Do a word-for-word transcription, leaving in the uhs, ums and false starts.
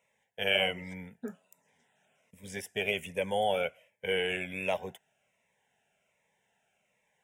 Euh, vous espérez évidemment euh, euh, la retrouver.